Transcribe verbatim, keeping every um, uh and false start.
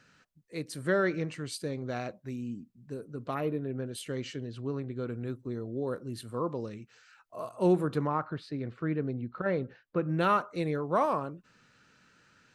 it's very interesting that the, the, the Biden administration is willing to go to nuclear war, at least verbally, uh, over democracy and freedom in Ukraine, but not in Iran.